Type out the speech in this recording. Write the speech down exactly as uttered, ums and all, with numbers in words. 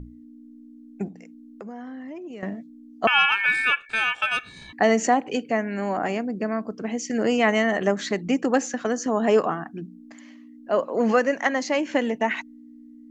ما هي آه. أنا ساعات إيه كانوا أيام الجامعة كنت باحس إنه إيه يعني أنا لو شدّيته بس خلاص هو هيُقع، أ وبعدين أنا شايفة اللي تحت.